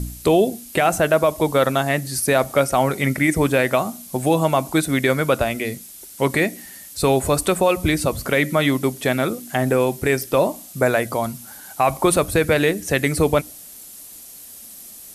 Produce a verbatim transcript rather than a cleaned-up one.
तो क्या सेटअप आपको करना है जिससे आपका साउंड इंक्रीज़ हो जाएगा वो हम आपको इस वीडियो में बताएंगे। Okay, so first of all please subscribe my YouTube channel and press the bell icon. आपको सबसे पहले सेटिंग्स ओपन